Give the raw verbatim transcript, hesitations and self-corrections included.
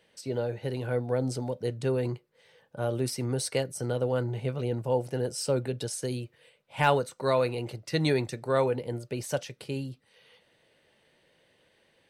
you know, hitting home runs and what they're doing. Uh, Lucy Muscat's another one heavily involved in it. It's so good to see how it's growing and continuing to grow and, and be such a key